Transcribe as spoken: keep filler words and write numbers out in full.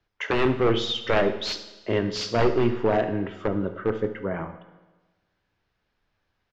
transverse stripes and slightly flattened from the perfect round.